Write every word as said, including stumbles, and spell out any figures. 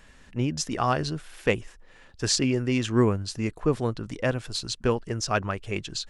needs the eyes of faith to see in these ruins the equivalent of the edifices built inside my cages.